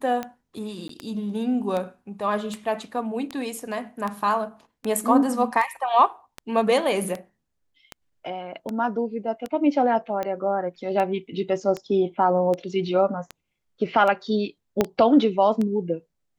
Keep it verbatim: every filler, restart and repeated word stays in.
escrita e, e língua. Então a gente pratica muito isso, né? Na fala. Minhas cordas Uhum. vocais estão, ó, uma beleza. É, uma dúvida totalmente aleatória agora, que eu já vi de pessoas que falam outros idiomas, que fala que o tom de voz muda.